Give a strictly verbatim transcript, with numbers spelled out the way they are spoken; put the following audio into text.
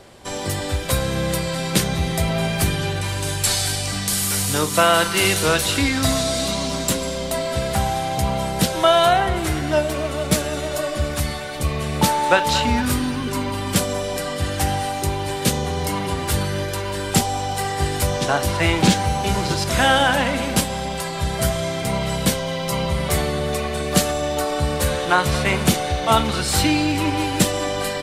Nobody but you, my love, but you. Nothing in the sky, nothing on the sea.